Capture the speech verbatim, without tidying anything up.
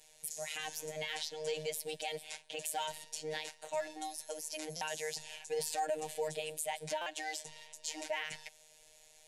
Perhaps in the National League this weekend kicks off tonight. Cardinals hosting the Dodgers for the start of a four-game set. Dodgers two back.